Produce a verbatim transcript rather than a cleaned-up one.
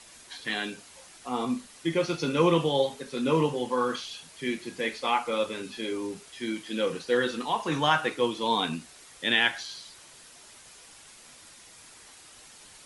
and um, because it's a notable it's a notable verse to to take stock of and to to to notice. There is an awfully lot that goes on in Acts